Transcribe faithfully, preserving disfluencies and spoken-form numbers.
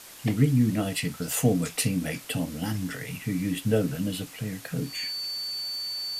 He reunited with former teammate Tom Landry, who used Nolan as a player-coach.